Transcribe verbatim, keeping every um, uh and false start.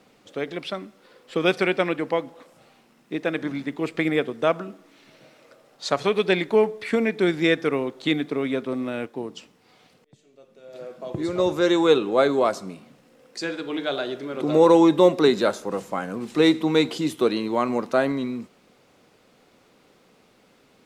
το έκλεψαν. Στο δεύτερο ήταν ότι ο ΠΑΟΚ ήταν επιβλητικός, πήγαινε για τον double. Σε αυτό το τελικό, ποιο είναι το ιδιαίτερο κίνητρο για τον coach? You know very well why you ask me. Ξέρετε πολύ καλά γιατί με ρωτάτε. Tomorrow we don't play just for a final. We play to make history one more time in